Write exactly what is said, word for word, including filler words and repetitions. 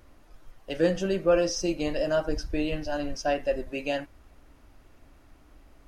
Eventually Barresi gained enough experience and insight that he began